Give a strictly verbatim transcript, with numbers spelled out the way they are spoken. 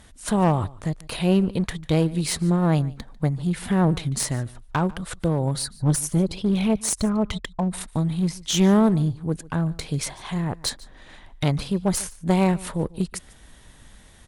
thought that came into Davy's mind when he found himself out of doors was that he had started off on his journey without his hat, and he was therefore ex-